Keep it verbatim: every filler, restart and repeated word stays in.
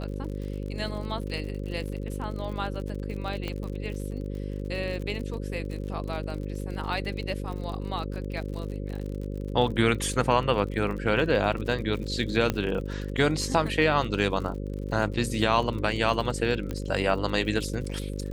zaten. İnanılmaz le- lezzetli. Sen normal zaten kıymayla yapabilirsin. Ee, benim çok sevdiğim tatlardan birisi. Hani ayda bir defa mu- muhakkak yapmalıyım yani. O görüntüsüne falan da bakıyorum şöyle de harbiden görüntüsü güzel duruyor. Görüntüsü tam şeyi andırıyor bana. Ha, biz yağlama, ben yağlama severim mesela. Yağlamayı bilirsin.